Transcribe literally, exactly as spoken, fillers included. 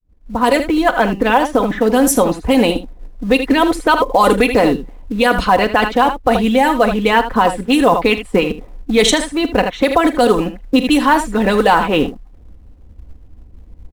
भारतीय अंतराळ संशोधन संस्थेने विक्रम सब ऑर्बिटल या भारताच्या पहिल्या वहिल्या खासगी रॉकेटचे यशस्वी प्रक्षेपण करून इतिहास घडवला आहे.